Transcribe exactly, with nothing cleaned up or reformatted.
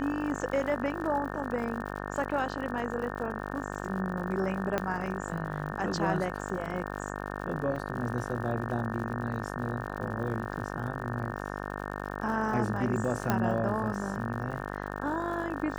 Isso, ele é bem bom também. Só que eu acho ele mais eletrônicozinho. Me lembra mais é, a Charli X C X. Eu gosto mais dessa vibe da Billie mais melancólica, sabe? Mais, ah, mais, mais Billie Bossa Nova, assim, né? Ai, Billie